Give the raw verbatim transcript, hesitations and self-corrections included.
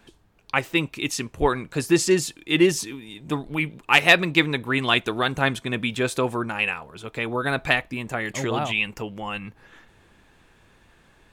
I think it's important because this is, it is, the we. I haven't given the green light. The runtime's going to be just over nine hours, okay? We're going to pack the entire trilogy oh, wow. into one.